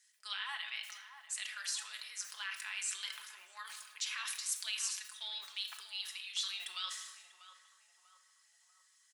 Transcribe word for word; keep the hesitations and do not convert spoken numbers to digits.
Glad of it, said Hurstwood, his black eyes lit with a warmth which half displaced the cold make-believe that usually dwelt